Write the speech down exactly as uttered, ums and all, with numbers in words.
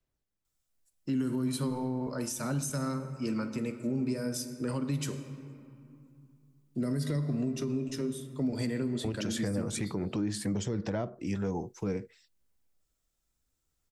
Y luego hizo, hay salsa y el man tiene cumbias, mejor dicho, lo ha mezclado con muchos, muchos como géneros Muchos musicales géneros, sí, distintos. como tú dices, empezó el trap y luego fue